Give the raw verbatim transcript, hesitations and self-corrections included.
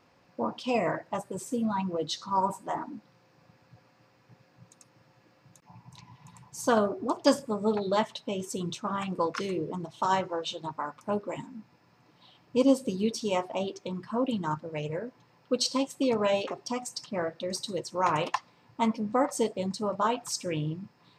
or care, as the C language calls them. So what does the little left-facing triangle do in the five version of our program? It is the U T F eight encoding operator, which takes the array of text characters to its right and converts it into a byte stream,